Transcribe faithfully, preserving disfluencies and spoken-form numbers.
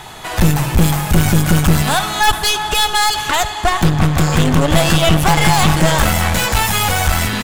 الله في الجمال حتى الولية الفراخة